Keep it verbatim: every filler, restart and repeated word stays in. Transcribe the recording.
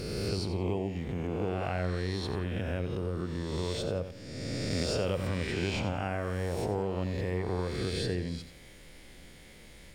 This is old I R As where you have it delivered to your doorstep. You set up from a traditional I R A, a four oh one K, or a thrift savings.